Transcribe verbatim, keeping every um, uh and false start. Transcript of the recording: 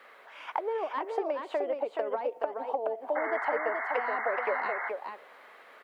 And then we'll actually make sure to pick the right buttonhole for the type of fabric you're after.